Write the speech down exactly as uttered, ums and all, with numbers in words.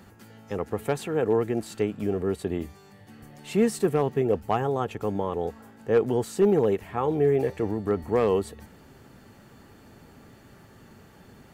and a professor at Oregon State University. She is developing a biological model that will simulate how Myrionecta rubra grows